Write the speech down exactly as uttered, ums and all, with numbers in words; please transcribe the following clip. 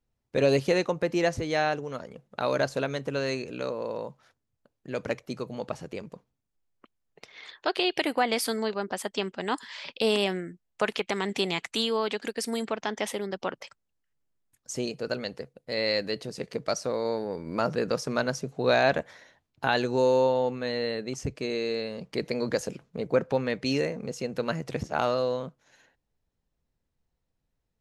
Pero dejé de competir hace ya algunos años. Ahora solamente lo, de, lo, lo practico como pasatiempo. Ok, pero igual es un muy buen pasatiempo, ¿no? Em, porque te mantiene activo. Yo creo que es muy importante hacer un deporte. Sí, totalmente. Eh, de hecho, si es que paso más de dos semanas sin jugar, algo me dice que, que tengo que hacerlo. Mi cuerpo me pide, me siento más estresado.